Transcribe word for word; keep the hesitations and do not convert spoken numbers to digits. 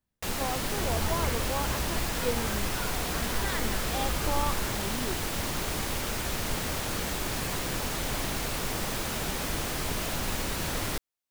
kɔɔso wɔ bɔɔlo bɔ akasie no mu ansa na ɛkɔ ayie.